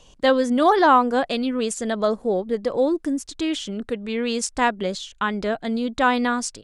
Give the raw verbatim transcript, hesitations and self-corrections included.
There was no longer any reasonable hope that the old constitution could be re-established under a new dynasty.